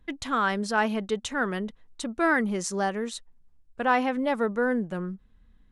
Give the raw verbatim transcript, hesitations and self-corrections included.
times I had determined to burn his letters, but I have never burned them.